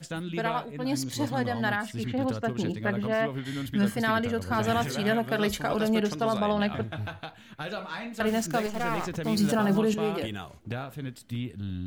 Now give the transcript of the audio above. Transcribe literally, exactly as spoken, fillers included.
brala úplně s přehledem narážky všech ostatních, takže ve finále, když odcházela třída, tak Karlička ode mě dostala balonek. Tady dneska vyhrává, o tom zítra nebudeš vědět.